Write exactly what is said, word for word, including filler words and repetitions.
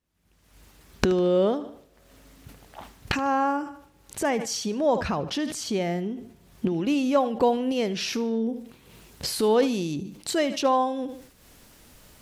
得，他在期末考之前努力用功念书，所以最终